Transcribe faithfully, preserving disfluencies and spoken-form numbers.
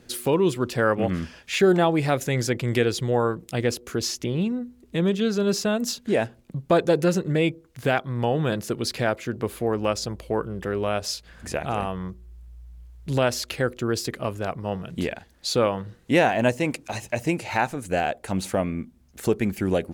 Photos were terrible. Mm-hmm. Sure, now we have things that can get us more, I guess, pristine images in a sense. Yeah. But that doesn't make that moment that was captured before less important or less exactly um, less characteristic of that moment. Yeah. So yeah, and I think I, th- I think half of that comes from flipping through like